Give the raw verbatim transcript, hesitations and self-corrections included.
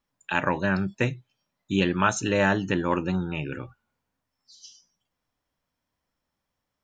arrogante y el más leal del Orden Negro.